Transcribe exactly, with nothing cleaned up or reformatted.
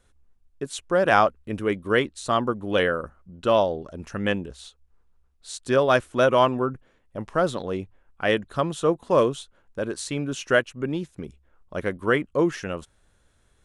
It spread out into a great somber glare, dull and tremendous. Still I fled onward, and presently I had come so close that it seemed to stretch beneath me, like a great ocean of